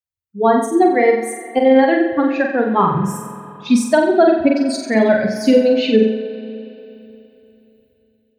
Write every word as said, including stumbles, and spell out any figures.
once in the ribs, and another to puncture her lungs. She stumbled out of Picton's trailer, assuming she was